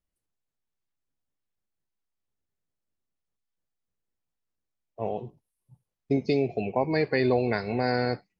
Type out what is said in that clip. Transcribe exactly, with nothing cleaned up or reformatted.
โอ้จริงๆผมก็ไม่ไปโรงหนังมา